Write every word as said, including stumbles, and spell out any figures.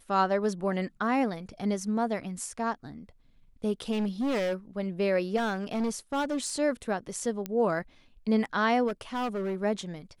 father was born in Ireland and his mother in Scotland. They came here when very young, and his father served throughout the Civil War in an Iowa cavalry regiment.